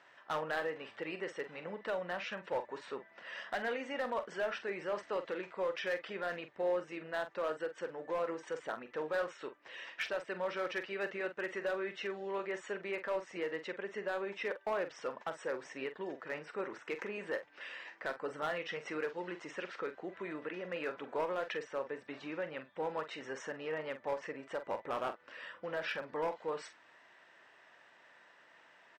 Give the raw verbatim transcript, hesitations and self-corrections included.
A u narednih trideset minuta u našem fokusu analiziramo zašto je izostao toliko očekivani poziv NATO-a za Crnu Goru sa samita u Velsu. Šta se može očekivati od predsjedavajuće uloge Srbije kao sljedeće predsjedavajuće O E B S-om, a sve u svijetlu ukrajinsko-ruske krize. Kako zvaničnici u Republici Srpskoj kupuju vrijeme i odugovlače sa obezbeđivanjem pomoći za saniranje posljedica poplava. U našem bloku